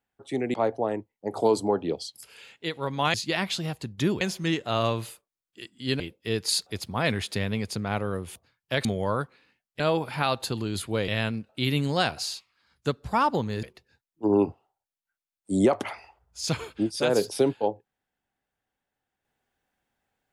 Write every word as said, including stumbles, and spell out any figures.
opportunity pipeline and close more deals. It reminds you actually have to do it. It reminds me of, you know, it's it's my understanding it's a matter of X more, know how to lose weight and eating less. The problem is, mm. yep. So you said it simple.